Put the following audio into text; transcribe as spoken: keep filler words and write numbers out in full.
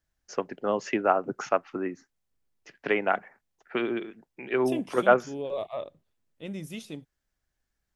São tipo na nossa cidade que sabe fazer isso. Tipo, treinar. Eu, Sim, por, por acaso... Exemplo, ainda existem